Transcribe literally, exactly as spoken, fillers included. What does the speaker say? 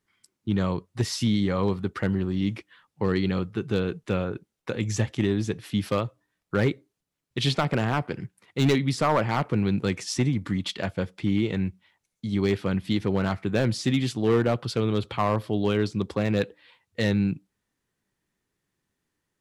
you know, the C E O of the Premier League or, you know, the the the, the executives at FIFA, right? It's just not going to happen. And, you know, we saw what happened when, like, City breached F F P and UEFA and FIFA went after them. City just lawyered up with some of the most powerful lawyers on the planet, and